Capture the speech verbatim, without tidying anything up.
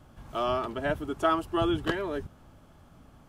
Uh, on behalf of the Thomas Brothers Grand, I'd like